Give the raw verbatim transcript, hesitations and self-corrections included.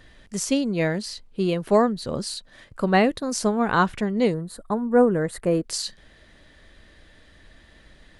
The seniors, he informs us, come out on summer afternoons on roller skates.